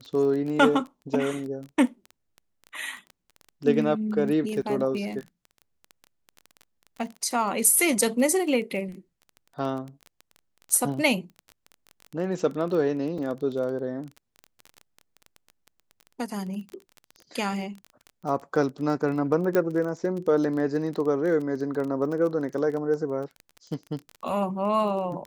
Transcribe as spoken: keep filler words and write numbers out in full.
सो ही नहीं रहे, जाया नहीं गया। लेकिन आप हम्म करीब ये थे बात थोड़ा भी है। उसके। अच्छा, इससे जगने से रिलेटेड? हाँ। हाँ। सपने? नहीं नहीं, सपना तो है ही नहीं, आप तो जाग रहे हैं। पता नहीं क्या है। आप कल्पना करना बंद कर देना, सिंपल। इमेजिन ही तो कर रहे हो, इमेजिन करना बंद कर दो, निकला है कमरे से बाहर। ओहो,